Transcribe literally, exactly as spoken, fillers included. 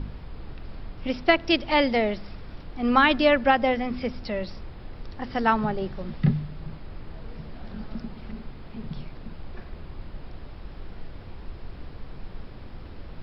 Respected elders and my dear brothers and sisters, Assalamu alaikum.